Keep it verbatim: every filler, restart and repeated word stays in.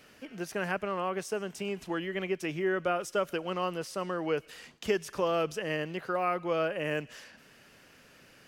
that's going to happen on August seventeenth, where you're going to get to hear about stuff that went on this summer with kids clubs and Nicaragua and